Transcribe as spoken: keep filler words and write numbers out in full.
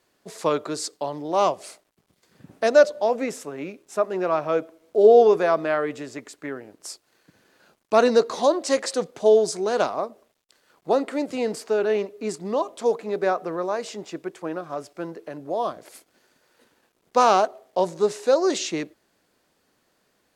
focus on love. And that's obviously something that I hope all of our marriages experience. But in the context of Paul's letter, First Corinthians thirteen is not talking about the relationship between a husband and wife, but of the fellowship